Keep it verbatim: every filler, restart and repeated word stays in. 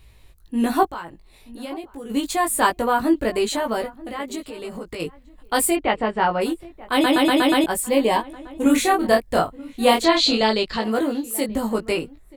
नहपान याने पूर्वीच्या सातवाहन प्रदेशावर राज्य केले होते, असे त्याचा जावई आणि असलेल्या ऋषभदत्त याच्या शिलालेखांवरून सिद्ध होते.